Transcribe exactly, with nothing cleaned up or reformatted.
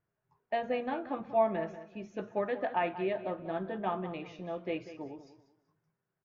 As a nonconformist, he supported the idea of non-denominational day schools.